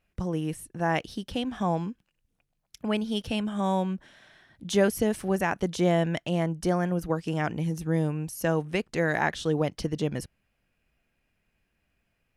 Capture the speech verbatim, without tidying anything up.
police that he came home. When he came home, Joseph was at the gym and Dylan was working out in his room. So Victor actually went to the gym as well.